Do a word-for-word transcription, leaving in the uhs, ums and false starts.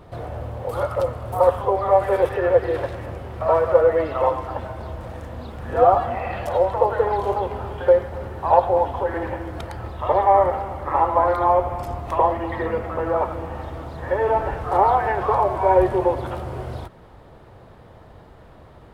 Massungen on teille siinäkin taitoille viisautta. Ja on toteutunut se apostolin sanan lainaa sankinkirjoittaja. Heidän äänensä on väitunut